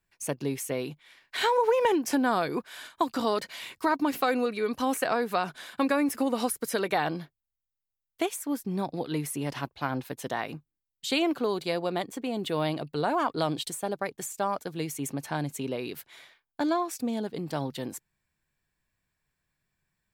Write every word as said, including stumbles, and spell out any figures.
said Lucy. How are we meant to know? Oh, God, grab my phone, will you, and pass it over. I'm going to call the hospital again. This was not what Lucy had had planned for today. She and Claudia were meant to be enjoying a blowout lunch to celebrate the start of Lucy's maternity leave. A last meal of indulgence.